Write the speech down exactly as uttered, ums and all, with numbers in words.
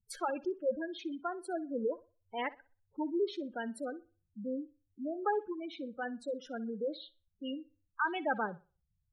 ছয়টি প্রধান শিল্পাঞ্চল হল এক হুগলি শিল্পাঞ্চল, দুই মুম্বাই পুনে শিল্পাঞ্চল সন্নিবেশ, তিন আমেদাবাদ।